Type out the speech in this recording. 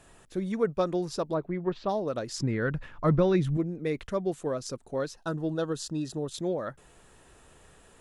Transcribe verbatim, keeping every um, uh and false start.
So you would bundle us up like we were solid, I sneered. Our bellies wouldn't make trouble for us, of course, and we'll never sneeze nor snore.